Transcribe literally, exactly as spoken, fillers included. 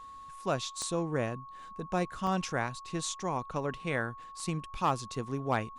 flushed so red that by contrast his straw-colored hair seemed positively white.